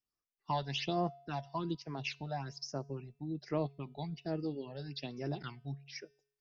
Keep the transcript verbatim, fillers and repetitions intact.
پادشاه در حالی که مشغول اسب‌سواری بود، راه را گم کرد و وارد جنگل انبوهی شد.